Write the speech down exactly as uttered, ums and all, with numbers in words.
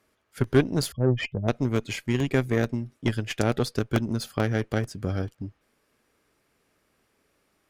Für bündnisfreie Staaten wird es schwieriger werden, ihren Status der Bündnisfreiheit beizubehalten.